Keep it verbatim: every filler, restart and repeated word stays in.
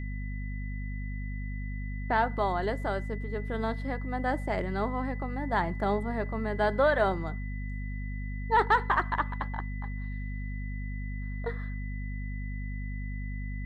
Tá bom, olha só, você pediu pra eu não te recomendar série, eu não vou recomendar, então eu vou recomendar Dorama.